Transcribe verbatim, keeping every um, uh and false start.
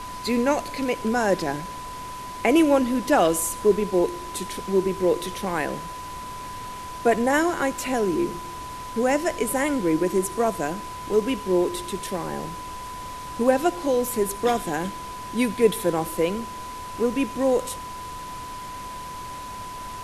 Do not commit murder. Anyone who does will be brought to, tr- will be brought to trial. But now I tell you, whoever is angry with his brother will be brought to trial. Whoever calls his brother, you good for nothing, will be brought